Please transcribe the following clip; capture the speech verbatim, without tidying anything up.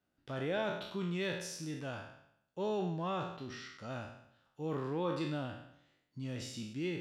Порядку нет следа. О, матушка, о, родина, не о себе